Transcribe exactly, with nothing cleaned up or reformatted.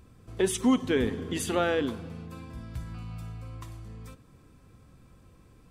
Écoute, Israël.